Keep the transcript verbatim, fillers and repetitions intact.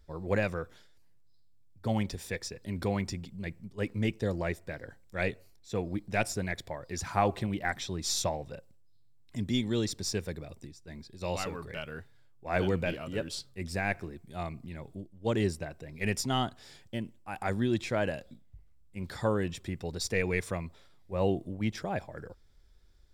or whatever going to fix it and going to like, like make their life better, right? So we, that's the next part, is how can we actually solve it? And being really specific about these things is also why we're great. better. Why we're better. Yep, exactly. Um, you know, what is that thing? And it's not, and I, I really try to encourage people to stay away from, well, we try harder.